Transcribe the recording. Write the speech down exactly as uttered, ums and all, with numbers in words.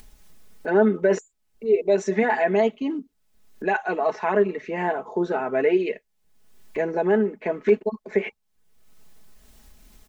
تمام. بس بس فيها اماكن، لا الاسعار اللي فيها خزعبليه. كان زمان كان في في